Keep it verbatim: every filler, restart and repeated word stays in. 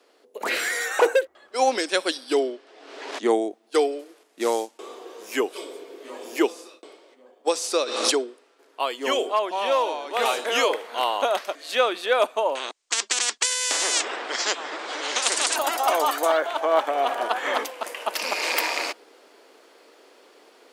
因为我每天会游游游游游游 ，What's up 游？哦游哦游游啊游游。Oh my god!